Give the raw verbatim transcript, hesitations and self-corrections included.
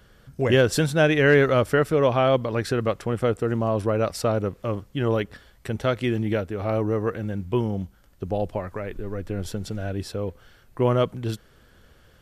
Where? Yeah, the Cincinnati area, uh, Fairfield, Ohio, but like I said, about twenty-five, thirty miles right outside of, of, you know, like Kentucky. Then you got the Ohio River, and then boom, the ballpark right, right there in Cincinnati. So growing up, just